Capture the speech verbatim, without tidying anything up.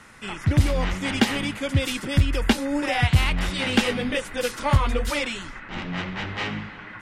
New York City gritty committee, pity the fool that act shitty in the midst of the calm, the witty.